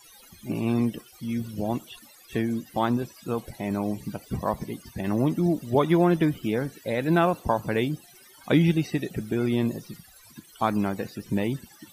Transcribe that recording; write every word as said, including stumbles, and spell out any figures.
and you want to find this little panel, the properties panel. What you, what you want to do here is add another property. I usually set it to Boolean. It's just, I don't know, that's just me.